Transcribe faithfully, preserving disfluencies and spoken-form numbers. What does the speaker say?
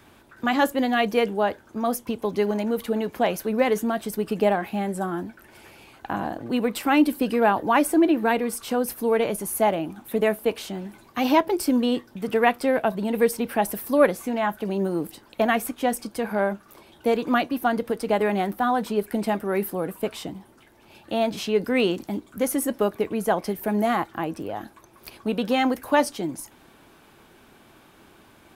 My husband and I did what most people do when they move to a new place. We read as much as we could get our hands on. Uh, we were trying to figure out why so many writers chose Florida as a setting for their fiction. I happened to meet the director of the University Press of Florida soon after we moved, and I suggested to her that it might be fun to put together an anthology of contemporary Florida fiction. And she agreed, and this is the book that resulted from that idea. We began with questions.